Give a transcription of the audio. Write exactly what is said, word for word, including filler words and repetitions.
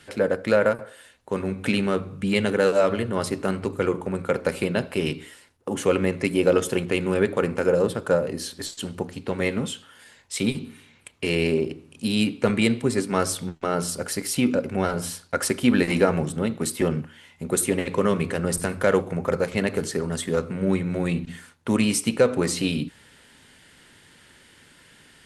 clara, clara, con un clima bien agradable, no hace tanto calor como en Cartagena, que usualmente llega a los treinta y nueve, cuarenta grados, acá es, es un poquito menos, ¿sí? Eh, y también pues es más, más accesible, más asequible, digamos, ¿no? En cuestión, en cuestión económica, no es tan caro como Cartagena, que al ser una ciudad muy, muy turística, pues sí.